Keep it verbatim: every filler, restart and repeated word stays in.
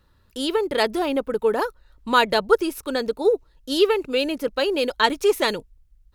Event రద్దు అయినప్పుడు కూడా మా డబ్బు తీసుకున్నందుకు ఈవెంట్ మేనేజర్పై నేను అరిచేసాను.